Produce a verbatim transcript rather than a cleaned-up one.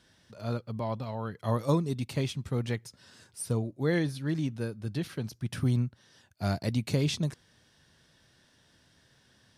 uh, about our, our own education projects. So where is really the, the difference between uh, education